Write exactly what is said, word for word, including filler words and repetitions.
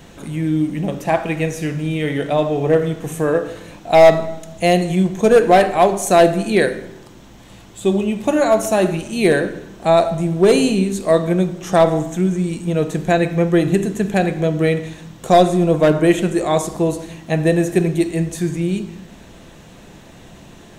You, you know, tap it against your knee or your elbow, whatever you prefer, um, and you put it right outside the ear. So when you put it outside the ear, uh, the waves are going to travel through the, you know, tympanic membrane, hit the tympanic membrane, cause, you know, vibration of the ossicles, and then it's going to get into the